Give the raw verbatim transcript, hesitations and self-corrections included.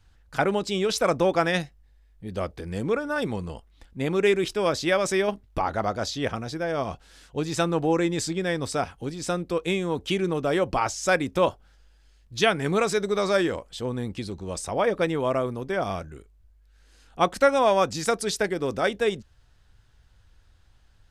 カルモチンよしたらどうかね。だって眠れないもの。眠れる人は幸せよ。バカバカしい話だよ。おじさんの亡霊に過ぎないのさ。おじさんと縁を切るのだよ、バッサリと。じゃあ眠らせてくださいよ。少年貴族は爽やかに笑うのである。芥川は自殺したけど、大体